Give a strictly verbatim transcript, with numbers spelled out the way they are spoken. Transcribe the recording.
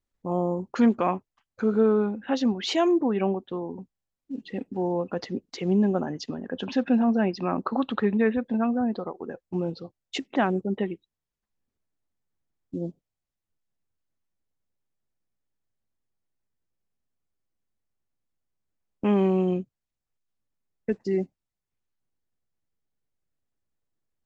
어, 그러니까 그, 그 사실 뭐 시한부 이런 것도 제, 뭐 그러니까 재, 재밌는 건 아니지만 약간 좀 슬픈 상상이지만 그것도 굉장히 슬픈 상상이더라고 내가 보면서 쉽지 않은 선택이지. 뭐, 음, 그치.